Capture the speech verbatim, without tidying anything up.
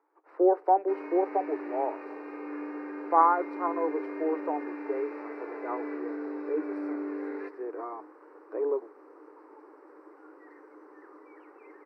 Four fumbles, four fumbles lost. Five turnovers forced on the day for Philadelphia. They just feasted. Um, they look